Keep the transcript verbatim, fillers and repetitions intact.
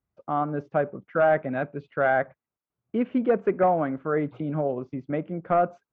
on this type of track and at this track, if he gets it going for eighteen holes, he's making cuts